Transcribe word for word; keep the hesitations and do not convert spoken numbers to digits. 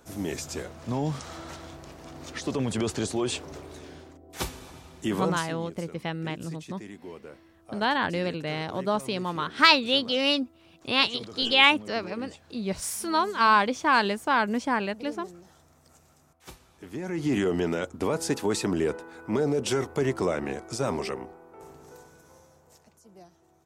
вместе. Ну, что там у тебя стряслось? Han er jo trettifem eller noe sånt nå. Men der er det jo veldig... Og da sier mamma, herregud, det er ikke greit. Men jøsse navn, er det kjærlighet, så er det noe kjærlighet, liksom. Вера Еремина, двадцать восемь лет, менеджер по рекламе, замужем.